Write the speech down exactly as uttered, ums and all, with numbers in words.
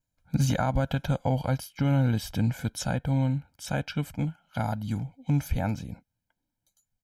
Sie arbeitete auch als Journalistin für Zeitungen, Zeitschriften, Radio und Fernsehen.